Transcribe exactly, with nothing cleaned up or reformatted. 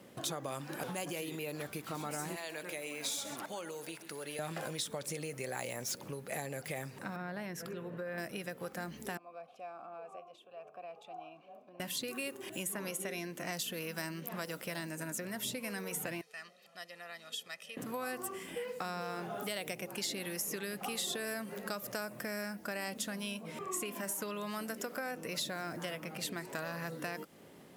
Csaba, a megyei mérnöki kamara elnöke és Holló Viktória, a Miskolci Lady Lions Klub elnöke. A Lions Klub évek óta támogatja az Egyesület karácsonyi ünnepségét. Én személy szerint első éven vagyok jelen ezen az ünnepségen, ami szerintem nagyon aranyos meghit volt. A gyerekeket kísérő szülők is kaptak karácsonyi szívhez szóló mondatokat, és a gyerekek is megtalálhatták